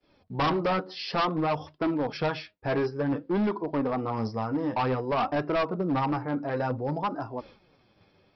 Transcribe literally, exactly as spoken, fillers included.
Bamdod, shom va xuftamga o'xshash farzlarni unlik o'qiydigan namozlarni ayollar atrofida nomahram erlar bo'lmagan ahvol